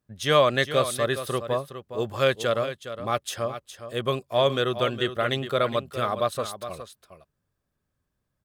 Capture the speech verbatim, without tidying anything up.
ଜ୍ୟ ଅନେକ ସରୀସୃପ, ଉଭୟଚର, ମାଛ ଏବଂ ଅମେରୁଦଣ୍ଡୀ ପ୍ରାଣୀଙ୍କର ମଧ୍ୟ ଆବାସସ୍ଥଳ ।